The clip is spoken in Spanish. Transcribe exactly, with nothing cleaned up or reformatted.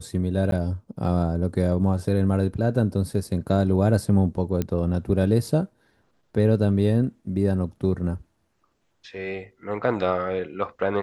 similar a, a lo que vamos a hacer en Mar del Plata, entonces en cada lugar hacemos un poco de todo, naturaleza, pero también vida nocturna. Sí, me encanta eh, los planes